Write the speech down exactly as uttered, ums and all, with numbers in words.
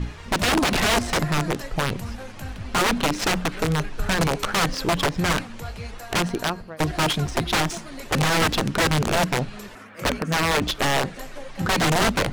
But then the calcium has its points. I like you suffer from the primal curse, which is not, as the authorized version suggests, the knowledge of good and evil, but the knowledge of good and evil.